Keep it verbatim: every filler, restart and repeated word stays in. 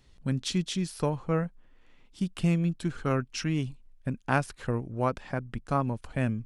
When Chi-Chi saw her, he came into her tree and asked her what had become of him.